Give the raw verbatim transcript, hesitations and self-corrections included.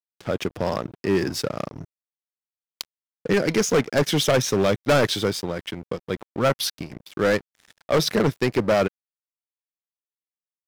touch upon is, um, I guess like exercise select, not exercise selection, but like rep schemes, right? I was kind of think about it